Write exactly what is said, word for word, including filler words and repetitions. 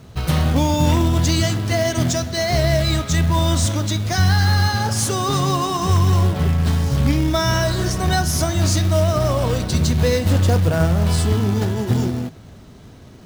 O dia inteiro te odeio, te busco, te caço, mas nos meus sonhos de noite te beijo, te abraço.